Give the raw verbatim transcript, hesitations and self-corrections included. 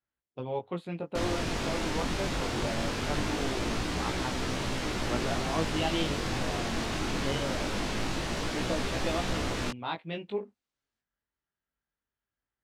طب هو الكورس اللي أنت بتاخده ده أنت بتاخده لوحدك والّا بتاخده مع حد؟ والّا أنا قصدي يعني آآ آآ أنت بتبقى مثلًا معاك mentor؟